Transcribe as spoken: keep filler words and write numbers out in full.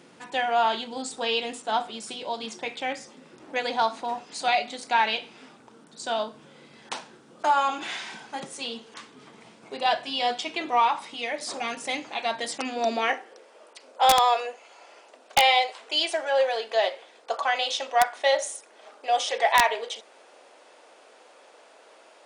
After uh, you lose weight and stuff, you see all these pictures. Really helpful. So I just got it. So, um, let's see. We got the uh, chicken broth here, Swanson. I got this from Walmart. Um, and these are really, really good. The Carnation Breakfast, no sugar added, which is